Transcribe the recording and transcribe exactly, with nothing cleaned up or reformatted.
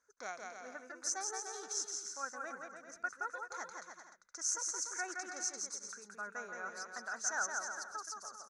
Today, we have been sailing east for the wind is but well intended to set as great a distance between Barbados and ourselves as possible.